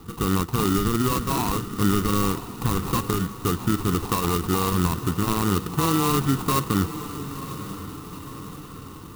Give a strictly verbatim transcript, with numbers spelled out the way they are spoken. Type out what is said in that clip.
Then like, hey, you're gonna be our god, and you're gonna kind of suffer the truth of the stars, like, you're not the John, and the Clone Wars and stuff, and